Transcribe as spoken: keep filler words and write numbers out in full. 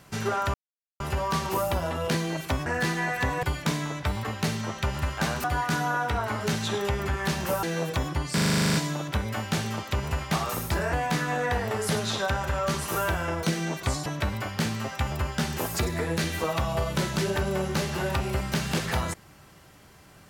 ground forward, and all the dreaming rise on days when shadows melt, ticket for the good and great.